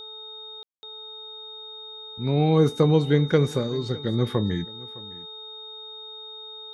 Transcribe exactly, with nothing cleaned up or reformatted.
No, estamos bien cansados acá en la familia.